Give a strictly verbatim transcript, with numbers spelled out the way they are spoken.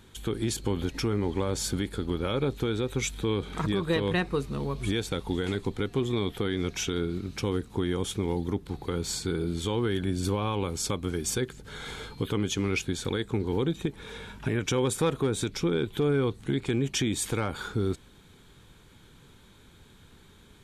Što ispod čujemo glas Vika Godara, to je zato što... Ako je ga je to, prepoznao uopšte. Jeste, ako ga je neko prepoznao, to je inače čovjek koji je osnovao grupu koja se zove ili zvala Subway Sect. O tome ćemo nešto i sa Lejkom govoriti. A inače, ova stvar koja se čuje, to je otprilike ničiji strah.